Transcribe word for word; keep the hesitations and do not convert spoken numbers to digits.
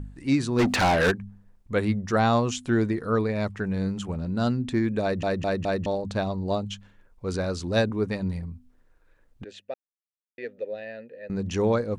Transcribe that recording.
easily tired, but he drowsed through the early afternoons when a none too digestible all-town lunch was as lead within him. Despite the of the land and the joy of